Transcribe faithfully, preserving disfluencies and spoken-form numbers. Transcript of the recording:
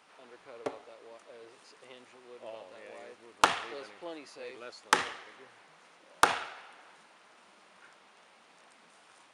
undercut about that wide, as hinge would about oh, that yeah, wide. Yeah, so it's plenty safe. Less than that.